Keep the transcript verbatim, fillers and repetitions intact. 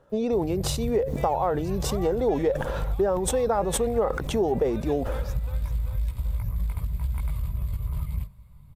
一六年七月到二零一七年六月，两岁大的孙女儿就被丢。